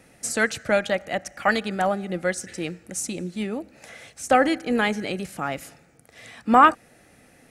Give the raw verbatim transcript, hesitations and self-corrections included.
research project at Carnegie Mellon University, the C M U, started in nineteen eighty-five. Mark